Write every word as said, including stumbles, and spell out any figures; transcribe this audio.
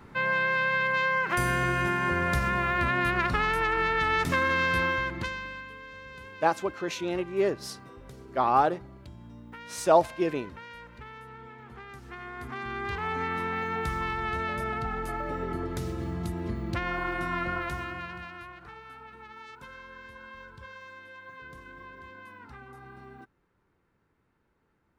That's what Christianity is. God, self-giving.